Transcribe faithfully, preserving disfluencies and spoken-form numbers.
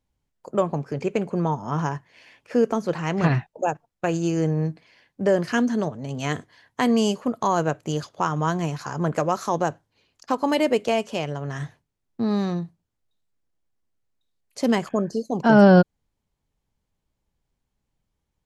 โดนข่มขืนที่เป็นคุณหมออะค่ะคือตอนสุดท้ายเหมือนเขาค่ะแบบไปยืนเดินข้ามถนนอย่างเงี้ยอันนี้คุณออยแบบตีความว่าไงคะเหมือนกับว่าเขาแบบเขาก็ไม่ได้ไปแก้แค้นแล้วนะอืมใช่ไหมคนที่ข่มขืนเออ